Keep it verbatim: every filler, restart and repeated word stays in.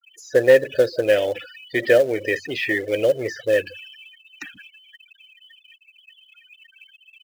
Senedd personnel who dealt with this issue were not misled.